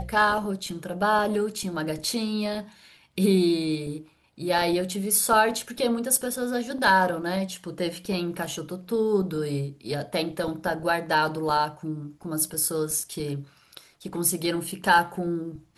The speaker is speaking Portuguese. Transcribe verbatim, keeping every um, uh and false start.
carro, tinha um trabalho, tinha uma gatinha e, e aí eu tive sorte porque muitas pessoas ajudaram, né? Tipo, teve quem encaixotou tudo e, e até então tá guardado lá com, com as pessoas que, que conseguiram ficar com